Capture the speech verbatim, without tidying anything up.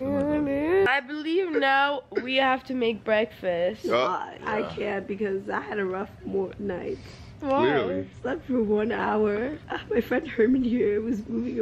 I believe now we have to make breakfast. Uh, I, yeah. I can't because I had a rough night. Why? Really? Slept for one hour. Uh, my friend Herman here was moving